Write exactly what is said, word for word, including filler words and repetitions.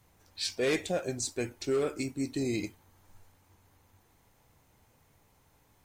Später Inspekteur ebd.